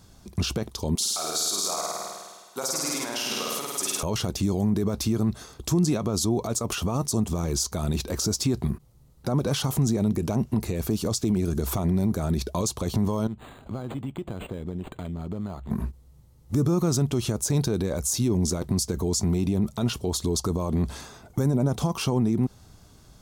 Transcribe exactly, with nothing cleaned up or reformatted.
Spektrums alles zu sagen. Lassen Sie die Menschen über fünfzig Grauschattierungen debattieren, tun sie aber so, als ob Schwarz und Weiß gar nicht existierten. Damit erschaffen sie einen Gedankenkäfig, aus dem ihre Gefangenen gar nicht ausbrechen wollen, weil sie die Gitterstäbe nicht einmal bemerken. Wir Bürger sind durch Jahrzehnte der Erziehung seitens der großen Medien anspruchslos geworden. Wenn in einer Talkshow neben